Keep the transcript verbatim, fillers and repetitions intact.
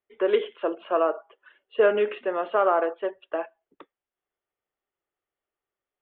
lihtsalt salat. See on üks tema salaretsepte.